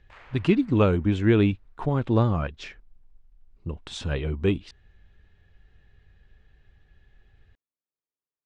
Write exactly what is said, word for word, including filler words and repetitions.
The giddy globe is really quite large, not to say obese.